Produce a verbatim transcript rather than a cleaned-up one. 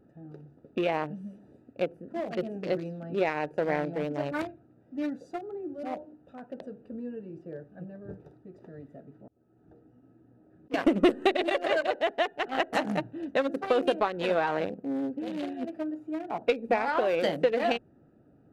town. Yeah, it's, it's, it's Green Lake. Yeah, it's around yeah. Green Lake. So I, there's so many little pockets of communities here. I've never experienced that before. Yeah. It was a close up on you, Allie. They're going to come to Seattle. Exactly.